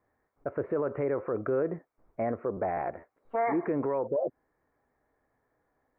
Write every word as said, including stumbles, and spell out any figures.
a facilitator for good and for bad. Sure. You can grow both.